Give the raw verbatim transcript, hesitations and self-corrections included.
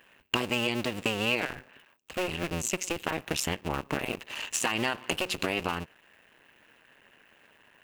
By the end of the year, three hundred sixty-five percent more brave. Sign up and get your brave on.